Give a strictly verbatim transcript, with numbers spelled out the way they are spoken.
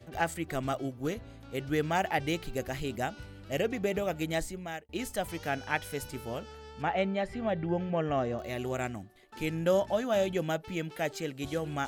Afrika ma Ugwe e dwe mar adek higa ka higa. Nairobi bedo ga gi nyasi mar East African Art Festival ma en nyasi maduong' moloyo e alworano, kendo oywayo joma piem kaachiel gi joma